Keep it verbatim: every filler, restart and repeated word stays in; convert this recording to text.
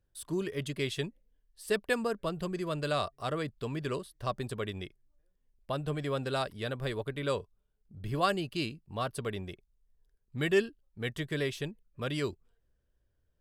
school education September పంతొమ్మిది వందల అరవై తొమ్మిదిలో స్థాపించబడింది, పంతొమ్మిది వందల ఎనభై ఒకటిలో భివానీకి మార్చబడింది, మిడిల్, మెట్రిక్యులేషన్ మరియు